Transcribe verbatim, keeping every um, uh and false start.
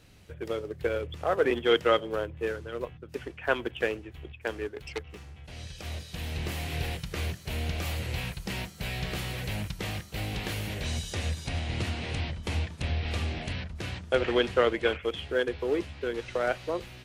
over the curbs. I really enjoy driving around here, and there are lots of different camber changes which can be a bit tricky. Over the winter I'll be going to Australia for a week doing a triathlon.